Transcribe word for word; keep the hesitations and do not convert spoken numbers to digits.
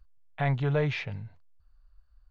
angulation